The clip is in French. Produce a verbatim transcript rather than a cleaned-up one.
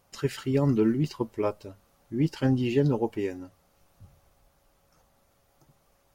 Très friand de l'huître plate, huître indigène européenne.